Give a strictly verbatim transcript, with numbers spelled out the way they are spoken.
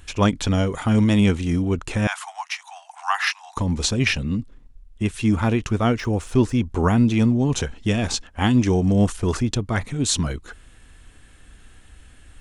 I'd like to know how many of you would care for what you call rational conversation if you had it without your filthy brandy and water, yes, and your more filthy tobacco smoke.